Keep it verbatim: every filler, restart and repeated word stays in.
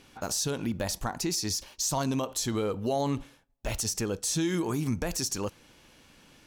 That's certainly best practice, is sign them up to a one, better still a two, or even better still a